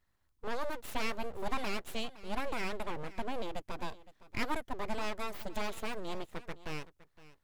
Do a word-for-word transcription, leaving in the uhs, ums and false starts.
முகமது ஷாவின் முதல் ஆட்சி இரண்டு ஆண்டுகள் மட்டுமே நீடித்தது. அவருக்கு பதிலாக சுஜா ஷா நியமிக்கப்பட்டார்.